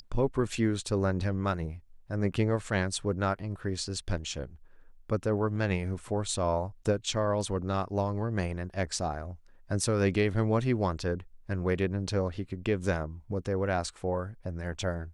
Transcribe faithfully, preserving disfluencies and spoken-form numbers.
Pope refused to lend him money, and the King of France would not increase his pension. But there were many who foresaw that Charles would not long remain in exile, and so they gave him what he wanted, and waited until he could give them what they would ask for in their turn.